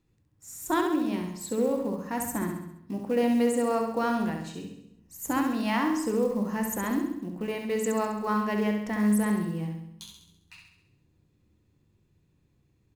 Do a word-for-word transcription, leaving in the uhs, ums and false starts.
Samia Suluhu Hassan mukulembeze wa ggwanga ki? Samia Suluhu Hassan mukulembeze wa ggwanga lya Tanzania.